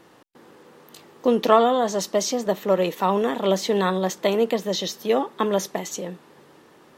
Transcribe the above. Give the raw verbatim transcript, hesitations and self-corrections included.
Controla les espècies de flora i fauna relacionant les tècniques de gestió amb l'espècie.